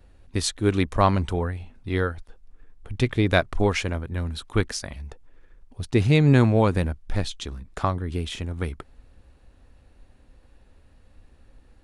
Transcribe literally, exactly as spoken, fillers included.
This goodly promontory, the earth, particularly that portion of it known as quicksand, was to him no more than a pestilent congregation of vapor.